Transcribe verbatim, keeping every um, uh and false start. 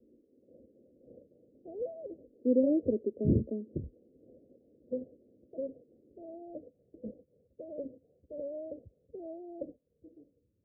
Сериал «Тропиканка».